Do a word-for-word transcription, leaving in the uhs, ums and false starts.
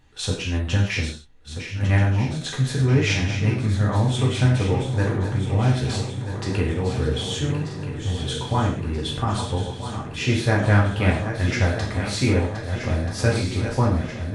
Such an injunction, such an at a moment's consideration, making her also sensible that it would be wisest to get it over as soon and as quietly as possible, she sat down again and tried to conceal, by incessant employment,